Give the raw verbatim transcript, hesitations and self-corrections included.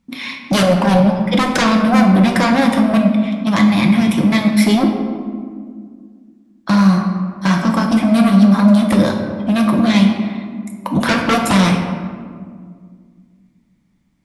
Nhiều còn cái đứa con đúng không? Một đứa con rất là thông minh nhưng mà anh này anh hơi thiểu năng một xíu. Ờ, à, có coi cái thông tin này nhưng mà không nhớ tựa. Cái này cũng hay, cũng khóc quá trời.